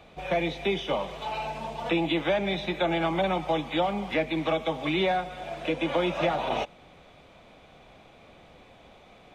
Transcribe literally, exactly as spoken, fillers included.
Ευχαριστήσω την κυβέρνηση των Ηνωμένων Πολιτειών για την πρωτοβουλία και τη βοήθειά τους.